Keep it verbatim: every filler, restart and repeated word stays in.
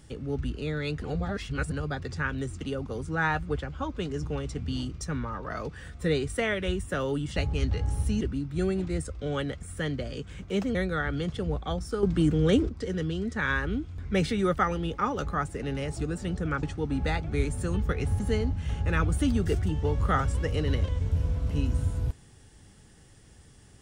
It will be airing on where she must know about the time this video goes live, which I'm hoping is going to be tomorrow. Today is Saturday, so you check in to see to be viewing this on Sunday. Anything I mentioned will also be linked in the meantime. Make sure you are following me all across the internet. So you're listening to my, which will be back very soon for its season, and I will see you good people across the internet. Peace.